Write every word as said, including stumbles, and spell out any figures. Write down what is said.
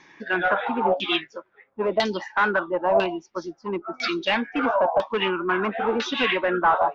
transattivi di utilizzo, prevedendo standard e regole di esposizione più stringenti rispetto a quelli normalmente previsti per gli open data.